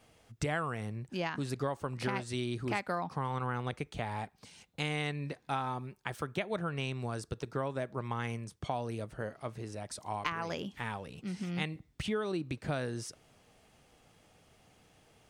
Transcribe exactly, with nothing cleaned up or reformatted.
Darren, yeah. who's the girl from Jersey, cat, who's cat girl. crawling around like a cat. And um, I forget what her name was, but the girl that reminds Paulie of her of his ex, Aubrey. Allie. Allie. Mm-hmm. And purely because